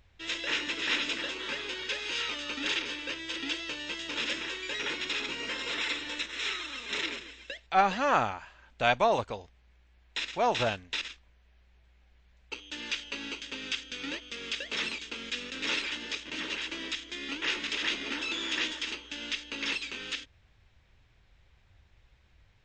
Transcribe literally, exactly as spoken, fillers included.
Aha! Diabolical. Well then.